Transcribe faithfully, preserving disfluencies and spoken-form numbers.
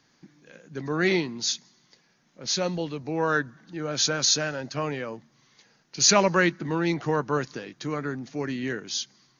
the Marines assembled aboard U S S San Antonio to celebrate the Marine Corps birthday, two hundred forty years.